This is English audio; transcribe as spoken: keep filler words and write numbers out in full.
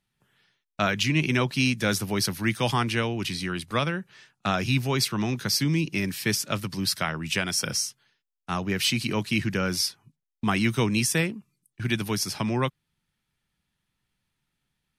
Uh, Junya Inoki does the voice of Riko Hanjo, which is Yuri's brother. Uh, he voiced Ramon Kasumi in Fist of the Blue Sky Regenesis. Uh, we have Shiki Oki, who does Mayuko Nisei, who did the voice of Hamura.